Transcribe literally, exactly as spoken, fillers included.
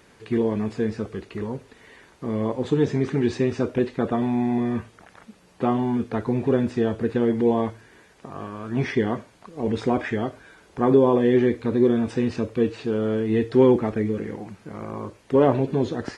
kilogramov na sedemdesiatpäť kilogramov. Osobne si myslím, že sedemdesiatpäť tam, tam tá konkurencia pre teba by bola nižšia alebo slabšia. Pravdou ale je, že kategória na sedemdesiatpäť je tvojou kategóriou. Tvoja hmotnosť, ak